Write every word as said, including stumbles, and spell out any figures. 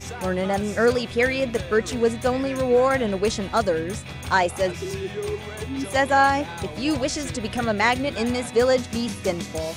Learning at an early period that virtue was its only reward and a wish in others, I says, says I, if you wishes to become a magnet in this village, be sinful.